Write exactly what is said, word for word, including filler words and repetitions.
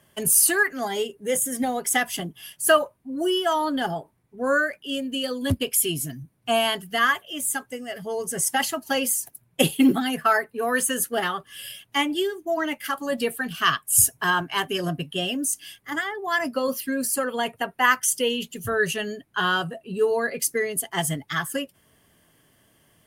And certainly this is no exception. So we all know we're in the Olympic season, and that is something that holds a special place in my heart, yours as well. And you've worn a couple of different hats um, at the Olympic Games. And I want to go through sort of like the backstage version of your experience as an athlete,